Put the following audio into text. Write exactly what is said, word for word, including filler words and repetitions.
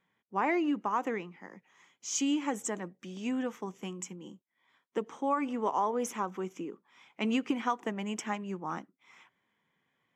Why are you bothering her? She has done a beautiful thing to me. The poor you will always have with you, and you can help them anytime you want.